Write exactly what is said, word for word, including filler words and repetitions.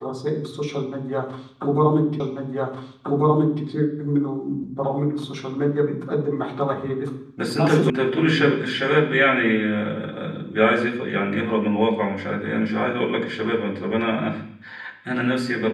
رسائل السوشيال ميديا وبرامج السوشيال ميديا وبرامج كتير من برامج السوشيال ميديا بتقدم محتوى هادف. بس انت انت بتقول الشباب يعني عايز يعني يهرب من الواقع ومش عارف ايه. مش عايز اقول لك الشباب، طب انا انا نفسي